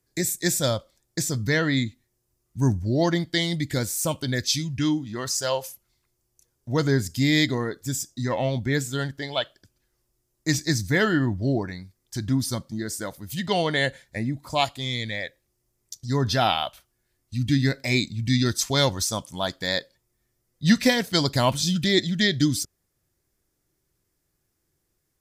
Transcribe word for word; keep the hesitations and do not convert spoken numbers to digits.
it's it's a it's a very rewarding thing, because something that you do yourself, whether it's gig or just your own business or anything like that, it's, it's very rewarding to do something yourself. If you go in there and you clock in at your job, you do your eight, you do your twelve or something like that, you can feel accomplished. You did, you did do something.